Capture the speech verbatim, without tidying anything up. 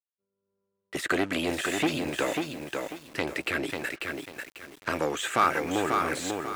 Det skulle bli en fin dag, tänkte kaninen. Han var hos farmor.